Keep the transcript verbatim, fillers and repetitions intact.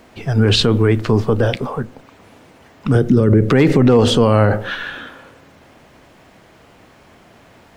And we're so grateful for that, Lord. But Lord, we pray for those who are